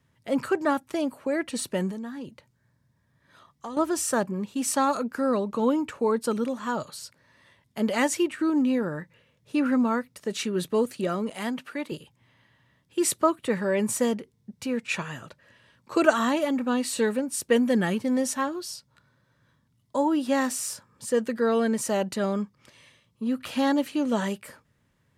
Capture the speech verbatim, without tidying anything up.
and could not think where to spend the night. All of a sudden he saw a girl going towards a little house, and as he drew nearer, he remarked that she was both young and pretty. He spoke to her and said, "Dear child, could I and my servants spend the night in this house?" "Oh, yes," said the girl in a sad tone. "You can if you like."